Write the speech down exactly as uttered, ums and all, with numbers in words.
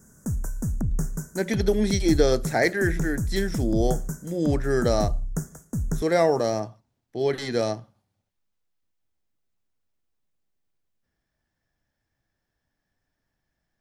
那这个东西的材质是金属、木质的、塑料的、玻璃的？